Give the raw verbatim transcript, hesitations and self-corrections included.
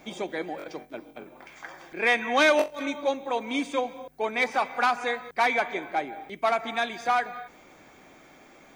que hemos hecho con el pueblo. Renuevo mi compromiso con esa frase, caiga quien caiga. Y para finalizar,